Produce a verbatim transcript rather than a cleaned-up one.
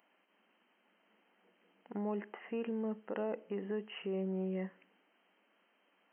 мультфильмы про изучение